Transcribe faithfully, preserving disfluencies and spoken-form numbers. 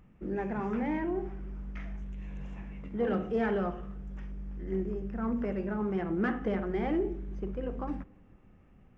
La grand-mère, de l'homme. Et alors, les grands-pères et grand-mères maternelles, c'était le camp.